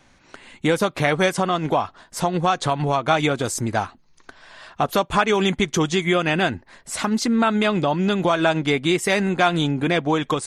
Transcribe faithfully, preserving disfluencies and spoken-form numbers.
이어서 개회 선언과 성화 점화가 이어졌습니다. 앞서 파리올림픽 조직위원회는 삼십만 명 넘는 관람객이 센강 인근에 모일 것으로